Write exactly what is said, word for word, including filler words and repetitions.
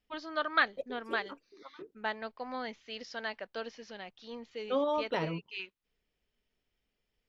Curso normal, Sí, normal. ¿no? Va, no como decir zona catorce, zona quince, No, diecisiete, claro. que